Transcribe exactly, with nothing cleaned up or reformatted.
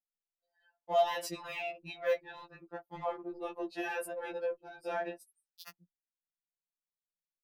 While Tulane, he regularly performed with local jazz and rhythm and blues artists.